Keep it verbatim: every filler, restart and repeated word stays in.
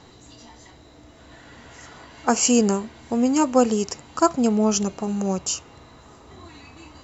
афина у меня болит как мне можно помочь